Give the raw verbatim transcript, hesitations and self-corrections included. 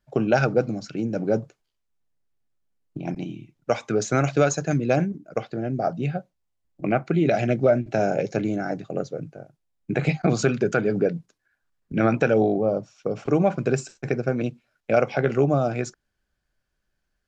كلها بجد مصريين، ده بجد. يعني رحت، بس انا رحت بقى ساعتها ميلان، رحت ميلان بعديها ونابولي. لا هناك بقى انت ايطاليين عادي خلاص بقى، انت انت كده وصلت ايطاليا بجد. انما انت لو في في روما فانت لسه كده فاهم ايه، هي اقرب حاجه لروما هي